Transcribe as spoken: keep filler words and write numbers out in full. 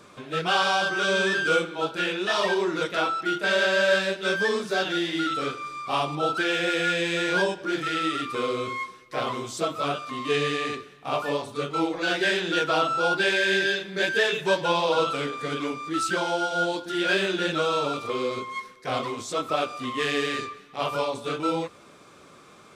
L'aimable de monter là-haut, le capitaine vous invite à monter au plus vite, car nous sommes fatigués à force de bourlinguer les bas-bordés. Mettez vos bottes que nous puissions tirer les nôtres, car nous sommes fatigués à force de bourlinguer.